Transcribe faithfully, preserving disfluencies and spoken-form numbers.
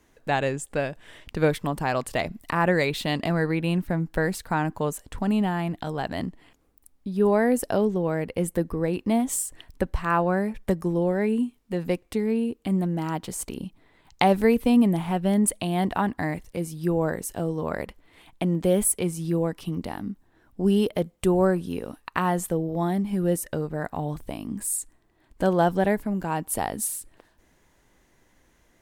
That is the devotional title today, Adoration, and we're reading from First Chronicles twenty-nine eleven. Yours, O Lord, is the greatness, the power, the glory, the victory, and the majesty. Everything in the heavens and on earth is yours, O Lord, and this is your kingdom. We adore you as the one who is over all things. The love letter from God says,